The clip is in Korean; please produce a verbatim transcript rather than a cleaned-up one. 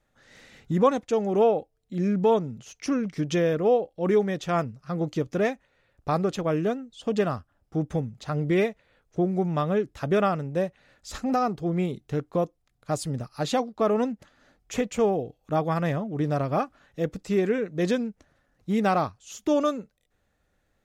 이번 협정으로 일본 수출 규제로 어려움에 처한 한국 기업들의 반도체 관련 소재나 부품, 장비의 공급망을 다변화하는 데 상당한 도움이 될 것 같습니다. 아시아 국가로는 최초라고 하네요. 우리나라가 에프티에이를 맺은 이 나라, 수도는